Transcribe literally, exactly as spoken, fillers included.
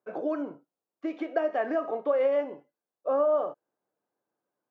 คุณที่คิดได้แต่เรื่องของตัวเองเออ